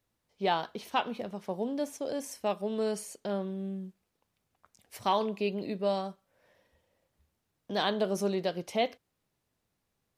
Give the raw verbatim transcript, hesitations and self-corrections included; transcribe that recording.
Ja, ich frage mich einfach, warum das so ist, warum es ähm, Frauen gegenüber eine andere Solidarität